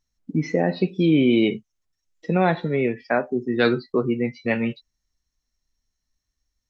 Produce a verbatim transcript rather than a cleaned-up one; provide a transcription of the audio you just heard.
E você acha que. Você não acha meio chato esses jogos de corrida antigamente?